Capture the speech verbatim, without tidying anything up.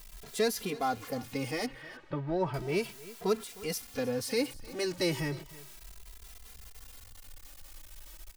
Chess की बात करते हैं तो वो हमें कुछ इस तरह से मिलते हैं।